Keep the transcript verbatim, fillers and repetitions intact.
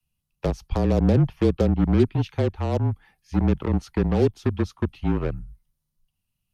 Das Parlament wird dann die Möglichkeit haben, sie mit uns genau zu diskutieren.